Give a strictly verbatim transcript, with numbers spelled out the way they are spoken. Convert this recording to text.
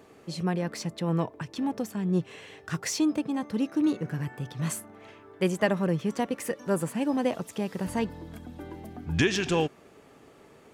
取締役社長の秋元さんに革新的な取り組み伺っていきます。デジタルホルンフューチャーピクス、どうぞ最後までお付き合いください。デジタル